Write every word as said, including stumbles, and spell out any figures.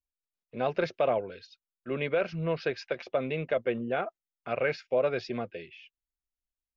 En altres paraules, l'univers no s'està expandint cap enllà a res fora de si mateix.